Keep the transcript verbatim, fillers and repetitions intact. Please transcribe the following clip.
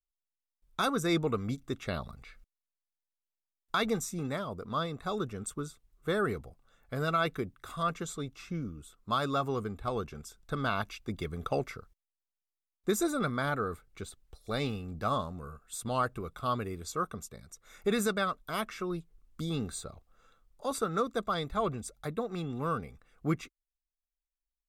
I was able to meet the challenge. I can see now that my intelligence was variable and that I could consciously choose my level of intelligence to match the given culture. This isn't a matter of just playing dumb or smart to accommodate a circumstance. It is about actually being so. Also, note that by intelligence, I don't mean learning, which